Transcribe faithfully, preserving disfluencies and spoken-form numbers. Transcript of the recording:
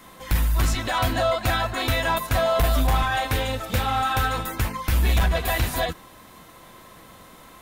Push it down low, girl, bring it up slow. Let you wind it, girl. We got the girl you said.